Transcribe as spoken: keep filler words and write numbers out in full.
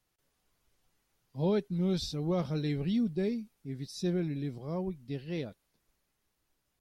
Roet em eus a oac'h al levrioù dezhi evit sevel ul levraoueg dereat.